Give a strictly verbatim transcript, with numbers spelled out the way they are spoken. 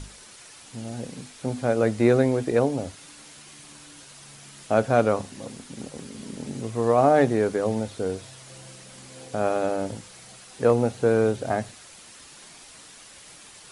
Right? Sometimes like dealing with illness. I've had a, a variety of illnesses, uh, illnesses, accidents.